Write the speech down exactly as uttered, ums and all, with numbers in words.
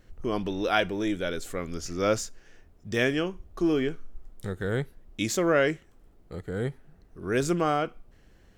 who I'm, I believe that is from This Is Us. Daniel Kaluuya. Okay. Issa Rae. Okay. Riz Ahmed.